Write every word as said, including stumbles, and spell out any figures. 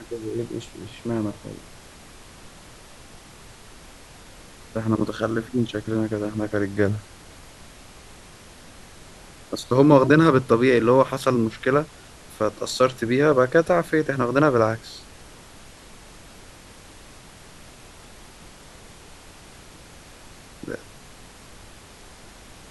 ايش اشمعنى طيب؟ احنا متخلفين شكلنا كده احنا كرجاله. اصل هم واخدينها بالطبيعي، اللي هو حصل مشكله فاتأثرت بيها بقى كده تعافيت، احنا واخدينها بالعكس.